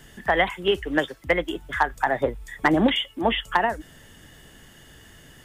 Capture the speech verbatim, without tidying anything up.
صلاحيات المجلس البلدي اتخاذ القرار هذا، معناها مش مش قرار